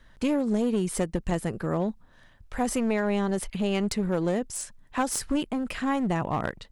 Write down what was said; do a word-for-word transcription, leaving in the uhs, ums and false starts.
"Dear lady," said the peasant girl, pressing Mariana's hand to her lips, "how sweet and kind thou art!